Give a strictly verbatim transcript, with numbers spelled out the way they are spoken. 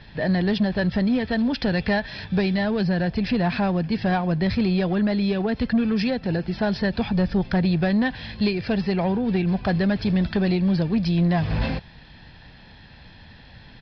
أن لجنة فنية مشتركة بين وزارات الفلاحة والدفاع والداخلية والمالية وتكنولوجيات الاتصال ستحدث قريبا لفرز العروض المقدمة من قبل المزودين.